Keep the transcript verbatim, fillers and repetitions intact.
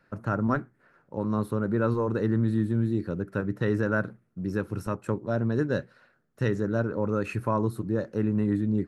termal. Ondan sonra biraz orada elimizi yüzümüzü yıkadık. Tabii teyzeler bize fırsat çok vermedi de teyzeler orada şifalı su diye elini yüzünü